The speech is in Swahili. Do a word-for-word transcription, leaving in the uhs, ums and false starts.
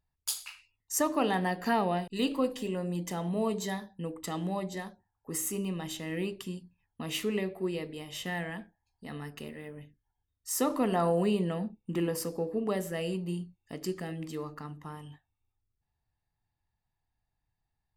Soko la Nakawa liko kilomita moja nukta moja kusini mashariki mwa shule kuu ya biashara ya Makerere. Soko la Owino ndilo soko kubwa zaidi katika mji wa Kampala.